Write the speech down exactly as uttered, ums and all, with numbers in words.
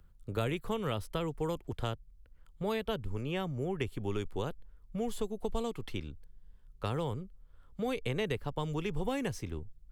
গাড়ীখন ৰাস্তাৰ ওপৰত উঠাত মই এটা ধুনীয়া মূৰ দেখিবলৈ পোৱাত মোৰ চকু কঁপালত উঠিল কাৰণ মই এনে দেখা পাম বুলি ভবাই নাছিলোঁ।